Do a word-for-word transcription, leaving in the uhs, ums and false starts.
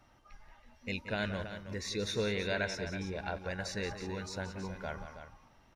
Elcano, deseoso de llegar a Sevilla, apenas se detuvo en Sanlúcar.